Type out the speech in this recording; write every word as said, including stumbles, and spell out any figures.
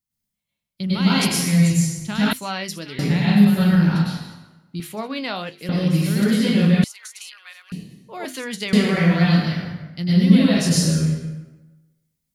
In my experience, time flies whether you're having fun or not. Before we know it, it'll be Thursday, November sixteenth, or Thursday right around there, and the new episode